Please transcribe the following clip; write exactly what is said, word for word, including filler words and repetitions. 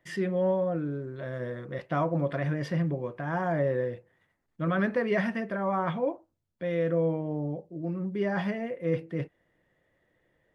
Hicimos el, eh, he estado como tres veces en Bogotá. Eh, normalmente viajes de trabajo, pero un viaje este,